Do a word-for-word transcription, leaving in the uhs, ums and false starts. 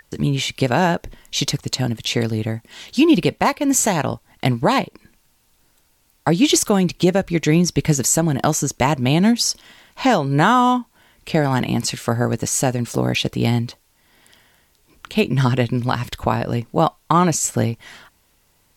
Doesn't mean you should give up. She took the tone of a cheerleader. You need to get back in the saddle and write. Are you just going to give up your dreams because of someone else's bad manners? Hell no, Caroline answered for her with a southern flourish at the end. Kate nodded and laughed quietly. Well, honestly,